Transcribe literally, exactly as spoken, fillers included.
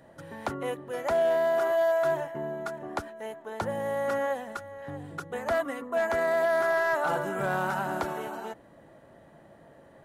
ekpere ekpere ekpere ekpere àdúrà.